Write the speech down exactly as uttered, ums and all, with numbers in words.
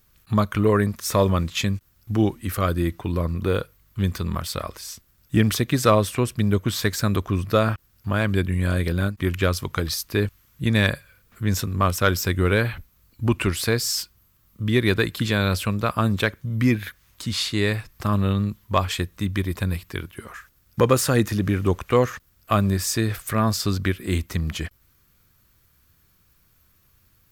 McLaurin Salvan için bu ifadeyi kullandı Wynton Marsalis. yirmi sekiz Ağustos bin dokuz yüz seksen dokuzda Miami'de dünyaya gelen bir caz vokalisti. Yine Wynton Marsalis'e göre bu tür ses bir ya da iki jenerasyonda ancak bir kişiye Tanrı'nın bahşettiği bir yetenektir diyor. Babası Haitili bir doktor, annesi Fransız bir eğitimci.